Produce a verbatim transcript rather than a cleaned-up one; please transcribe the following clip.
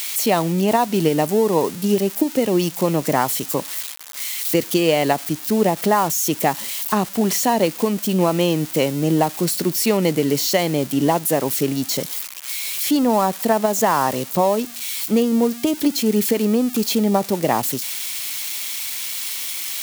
sia un mirabile lavoro di recupero iconografico, perché è la pittura classica a pulsare continuamente nella costruzione delle scene di Lazzaro Felice, fino a travasare poi nei molteplici riferimenti cinematografici.